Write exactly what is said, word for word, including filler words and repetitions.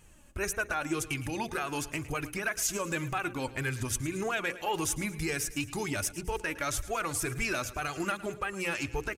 prestatarios involucrados en cualquier acción de embargo en el dos mil nueve o dos mil diez y cuyas hipotecas fueron servidas para una compañía hipotecaria